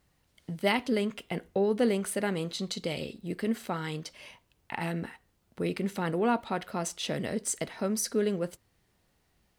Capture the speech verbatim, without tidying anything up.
That link and all the links that I mentioned today, you can find um, where you can find all our podcast show notes at homeschooling with